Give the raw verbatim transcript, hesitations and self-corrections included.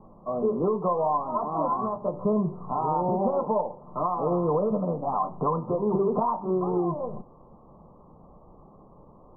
Oh, you go on. Watch this, Master Kin. Uh, Be careful. Uh, hey, wait a minute now. Don't get too cocky.